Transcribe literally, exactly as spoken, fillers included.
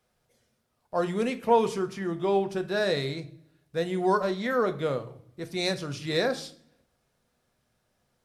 Are you any closer to your goal today than you were a year ago? If the answer is yes,